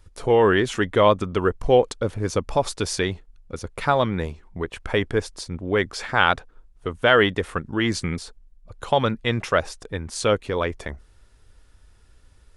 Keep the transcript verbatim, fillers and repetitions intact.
Tories regarded the report of his apostasy as a calumny which Papists and Whigs had, for very different reasons, a common interest in circulating.